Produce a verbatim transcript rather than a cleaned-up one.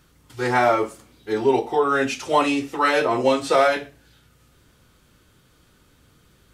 They have a little quarter inch twenty thread on one side